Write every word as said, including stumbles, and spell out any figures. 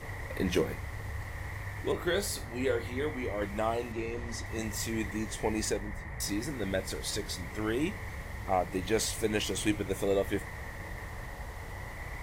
Enjoy. Well, Chris, we are here. We are nine games into the twenty seventeen season. The Mets are six and three. Uh, they just finished a sweep of the Philadelphia